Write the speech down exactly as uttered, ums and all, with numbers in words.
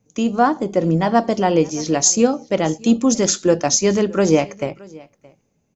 normativa determinada per la legislació per al tipus d'explotació del projecte.